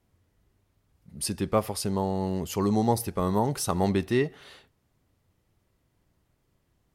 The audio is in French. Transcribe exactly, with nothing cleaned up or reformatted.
C'était pas forcément... Sur le moment, c'était pas un manque, ça m'embêtait.